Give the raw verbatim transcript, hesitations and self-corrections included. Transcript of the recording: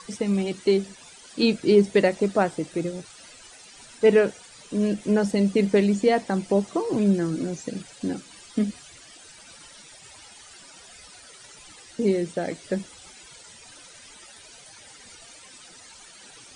se mete y, y espera que pase, pero, pero n- no sentir felicidad tampoco, uy, no, no sé, no. Sí, exacto.